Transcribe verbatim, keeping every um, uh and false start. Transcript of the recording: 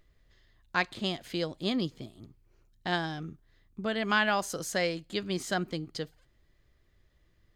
I can't feel anything. Um, but it might also say, give me something to